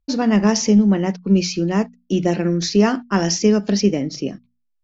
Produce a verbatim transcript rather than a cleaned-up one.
es va negar a ser nomenat comissionat i de renunciar a la seva presidència.